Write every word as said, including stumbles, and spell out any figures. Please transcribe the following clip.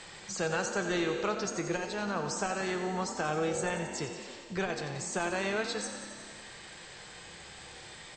se nastavljaju protesti građana u Sarajevu, Mostaru i Zenici. Građani Sarajeva će